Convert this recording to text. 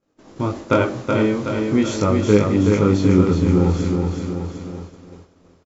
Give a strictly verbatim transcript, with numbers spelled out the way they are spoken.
What type of which subject interests you the most?